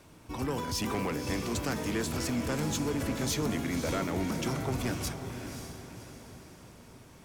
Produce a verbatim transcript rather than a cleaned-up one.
Color, así como elementos táctiles, facilitarán su verificación y brindarán aún mayor confianza.